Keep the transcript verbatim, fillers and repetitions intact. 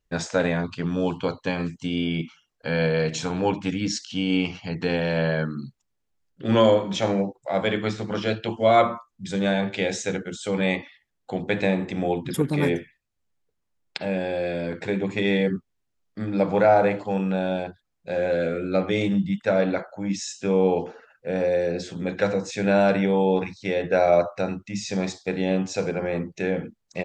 da stare anche molto attenti, eh, ci sono molti rischi ed è uno, diciamo, avere questo progetto qua bisogna anche essere persone competenti molte Assolutamente. perché eh, credo che mh, lavorare con eh, eh, la vendita e l'acquisto eh, sul mercato azionario richieda tantissima esperienza veramente